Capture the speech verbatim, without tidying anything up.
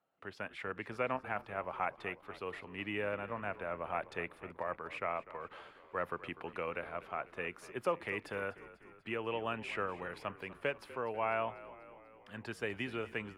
percent sure, because I don't have to have a hot take for social media, and I don't have to have a hot take for the barber shop or wherever people go to have hot takes. It's okay to be a little unsure where something fits for a while and to say these are the things